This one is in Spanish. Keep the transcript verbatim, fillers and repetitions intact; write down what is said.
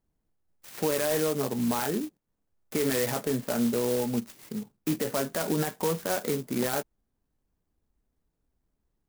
fuera de lo normal que me deja pensando muchísimo. Y te falta una cosa, entidad.